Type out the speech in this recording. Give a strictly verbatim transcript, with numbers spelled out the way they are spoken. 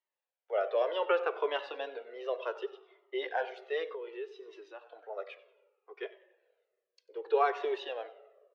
Voilà, tu auras mis en place ta première semaine de mise en pratique et ajusté et corrigé si nécessaire ton plan d'action. Ok ? Donc tu auras accès aussi à ma